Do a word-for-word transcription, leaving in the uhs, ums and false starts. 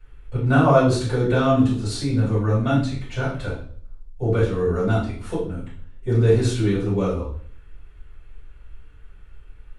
But now I was to go down into the scene of a romantic chapter, or better, a romantic footnote, in the history of the world.